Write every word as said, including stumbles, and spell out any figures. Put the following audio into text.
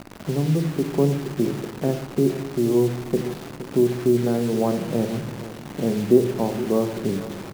Number sequence is S eight zero six two three nine one N and date of birth is